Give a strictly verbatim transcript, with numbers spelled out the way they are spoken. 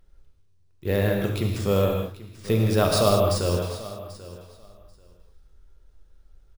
Yeah, looking for things outside myself.